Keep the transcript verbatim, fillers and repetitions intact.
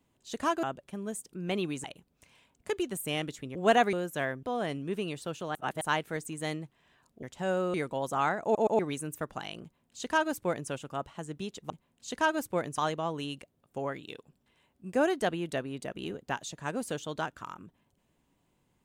Chicago Club can list many reasons. It could be the sand between your whatever goes or and moving your social life aside for a season, your toe, your goals are, or, or your reasons for playing. Chicago Sport and Social Club has a beach Chicago Sport and Volleyball League for you. Go to w w w dot chicago social dot com